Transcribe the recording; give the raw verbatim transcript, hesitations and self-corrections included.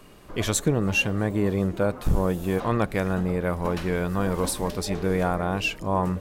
És az különösen megérintett, hogy annak ellenére, hogy nagyon rossz volt az időjárás, a